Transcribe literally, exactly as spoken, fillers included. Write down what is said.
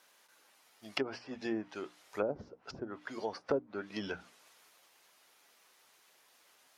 D'une capacité de places, c'est le plus grand stade de l'île.